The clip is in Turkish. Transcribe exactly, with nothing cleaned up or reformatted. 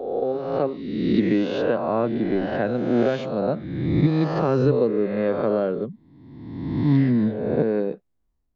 gibi işte ağ gibi kendim uğraşmadan günlük taze balığımı yakalardım. Ee,